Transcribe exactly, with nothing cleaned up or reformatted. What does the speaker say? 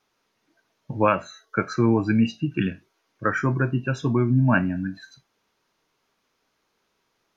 Вас, как своего заместителя, прошу обратить особое внимание на дисциплину.